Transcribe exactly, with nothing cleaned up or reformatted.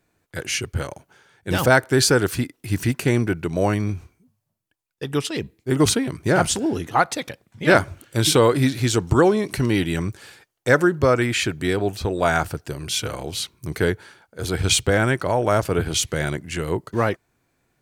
at Chappelle. In no. fact, they said if he if he came to Des Moines, they'd go see him. They'd go see him. Yeah, absolutely, hot ticket. Yeah, yeah. And so he's he's a brilliant comedian. Everybody should be able to laugh at themselves. Okay, as a Hispanic, I'll laugh at a Hispanic joke. Right.